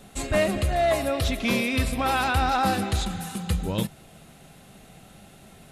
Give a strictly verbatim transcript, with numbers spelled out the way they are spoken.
Despertei, não te quis mais.